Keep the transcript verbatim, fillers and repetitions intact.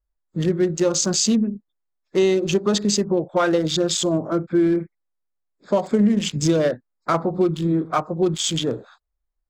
je veux dire sensible. Et je pense que c'est pourquoi les gens sont un peu farfelus, je dirais, à propos du, à propos du sujet.